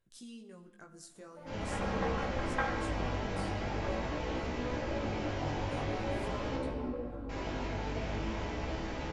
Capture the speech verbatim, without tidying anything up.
keynote of his failures.